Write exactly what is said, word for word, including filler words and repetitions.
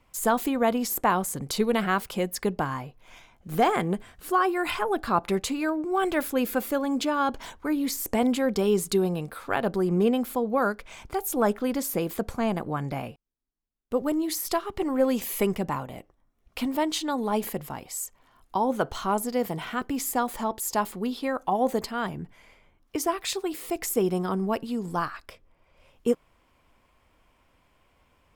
selfie-ready spouse and two and a half kids goodbye. Then fly your helicopter to your wonderfully fulfilling job where you spend your days doing incredibly meaningful work that's likely to save the planet one day. But when you stop and really think about it, conventional life advice, all the positive and happy self-help stuff we hear all the time, is actually fixating on what you lack.